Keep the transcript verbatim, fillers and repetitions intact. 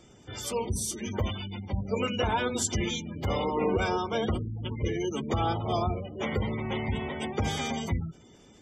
So sweet, coming down the street, all around me, in my heart.